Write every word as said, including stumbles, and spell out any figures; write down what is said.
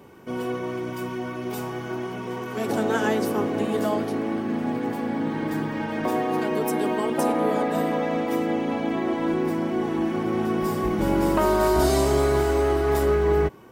Where can our eyes from thee, Lord? Can I go to the mountain you are there?